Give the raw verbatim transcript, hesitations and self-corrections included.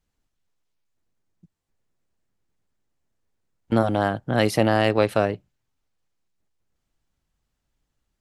No, nada, nada dice nada de Wi-Fi.